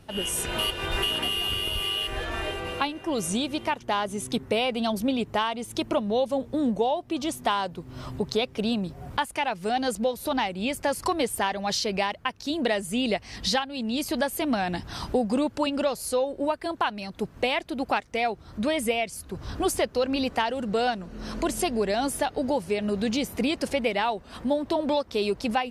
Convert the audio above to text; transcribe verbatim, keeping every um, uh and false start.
Há inclusive cartazes que pedem aos militares que promovam um golpe de Estado, o que é crime. As caravanas bolsonaristas começaram a chegar aqui em Brasília já no início da semana. O grupo engrossou o acampamento perto do quartel do Exército, no setor militar urbano. Por segurança, o governo do Distrito Federal montou um bloqueio que vai